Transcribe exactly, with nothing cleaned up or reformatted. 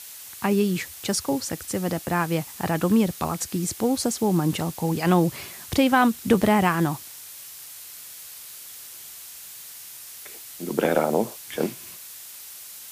a jejíž českou sekci vede právě Radomír Palacký spolu se svou manželkou Janou. Přeji vám dobré ráno. Dobré ráno všem.